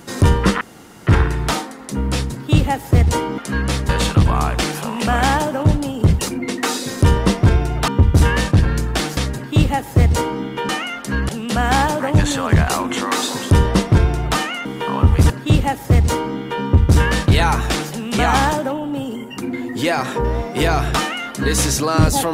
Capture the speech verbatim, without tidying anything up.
He has set a smile on me. He has set a smile on me. I guess you like an outro or something. He has set yeah, yeah, on me. Yeah, yeah. This is lines from